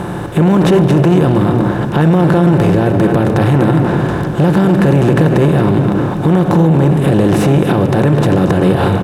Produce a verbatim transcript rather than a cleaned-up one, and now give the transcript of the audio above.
ᱮᱢᱚᱱ ᱪᱮᱫ ᱡᱩᱫᱤ ᱟᱢᱟᱜ ᱟᱭᱢᱟ ᱜᱟᱱ ᱵᱷᱮᱜᱟᱨ ᱵᱮᱯᱟᱨ ᱛᱟᱦᱮᱱᱟ, ᱞᱟᱜᱟᱱ ᱠᱟᱹᱨᱤ ᱞᱮᱠᱟᱛᱮ ᱟᱢ ᱚᱱᱟ ᱠᱚ ᱢᱤᱫ ᱮᱞ ᱮᱞ ᱥᱤ ᱟᱣᱛᱟᱨᱮᱢ ᱪᱟᱞᱟᱣ ᱫᱟᱲᱮᱭᱟᱜᱼᱟ।